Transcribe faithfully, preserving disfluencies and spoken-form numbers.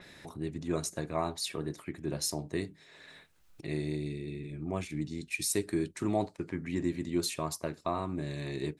des vidéos Instagram sur des trucs de la santé. Et moi, je lui dis, tu sais que tout le monde peut publier des vidéos sur Instagram et, et